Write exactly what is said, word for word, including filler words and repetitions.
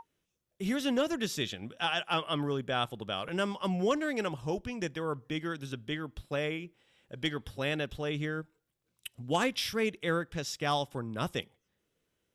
Here's another decision I, I'm really baffled about, and I'm I'm wondering and I'm hoping that there are bigger there's a bigger play, a bigger plan at play here. Why trade Eric Paschall for nothing?